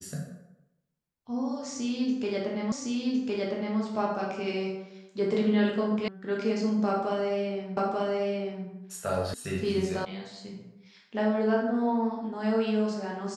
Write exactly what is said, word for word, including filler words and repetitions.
Oh, sí, que ya tenemos papa, que ya terminó el conclave. Creo que es un papa de, papa de, sí, de Estados Unidos, sí. La verdad no, no he oído, o sea, no